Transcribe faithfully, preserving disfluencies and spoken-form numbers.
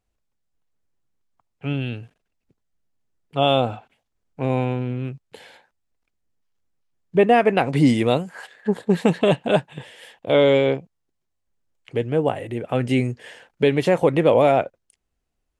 อืมเอออืมเป็นหน้าเป็นหนังผีมั้งเออเบนไม่ไหวดิเอาจริงเบนไม่ใช่คนที่แบบว่า